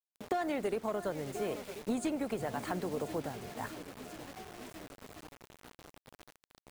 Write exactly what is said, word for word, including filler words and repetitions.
어떠한 일들이 벌어졌는지 이진규 기자가 단독으로 보도합니다.